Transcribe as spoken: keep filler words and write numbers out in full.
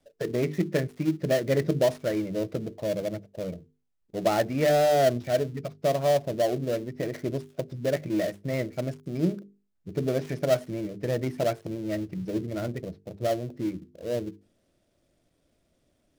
لقيت في التنسيق تلاقي جالي طب قصر عيني اللي هو طب القاهرة، جامعة القاهرة. وبعديها مش عارف جيت اختارها، فبقول لوالدتي قالت لي بص حط في بالك اللي اسنان خمس سنين وطب بشري سبع سنين. قلت لها دي سبع سنين يعني انت بتزودي من عندك؟ بس قلت لها وانت